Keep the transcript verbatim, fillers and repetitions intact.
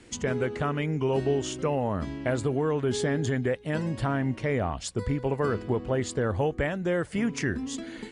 and the coming global storm. As the world descends into end-time chaos, the people of Earth will place their hope and their futures